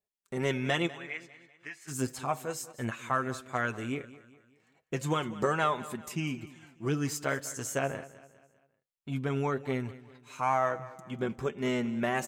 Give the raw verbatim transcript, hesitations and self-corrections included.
And in many ways, this is the toughest and hardest part of the year. It's when burnout and fatigue really starts to set in. You've been working hard, you've been putting in massive